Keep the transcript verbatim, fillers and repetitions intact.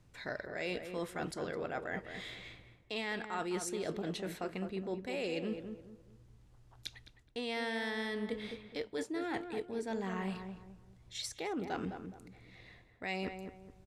her, right? right? Full frontal or whatever. whatever. And, and obviously, obviously a bunch, a bunch of fucking people, people paid. paid. And it was not. It was a lie. She scammed them. Right? right?